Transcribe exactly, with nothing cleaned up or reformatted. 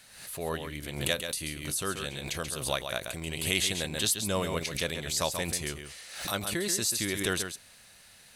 before you even get to the surgeon in terms of like that communication and just knowing what you're getting yourself into. I'm curious as to if there's